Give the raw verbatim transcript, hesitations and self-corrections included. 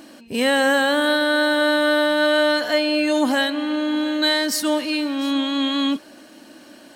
يا أيها الناس إن